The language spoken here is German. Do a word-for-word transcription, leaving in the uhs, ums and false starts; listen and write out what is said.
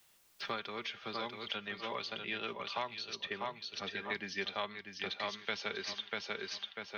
Zwei deutsche Versorgungsunternehmen veräußern ihre Übertragungssysteme, da sie realisiert haben, dass dies besser ist, besser ist, besser